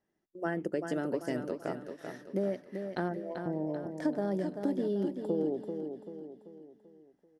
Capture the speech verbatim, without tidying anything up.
ごまんえんとかいちまんごせんとかで、あのただやっぱりこう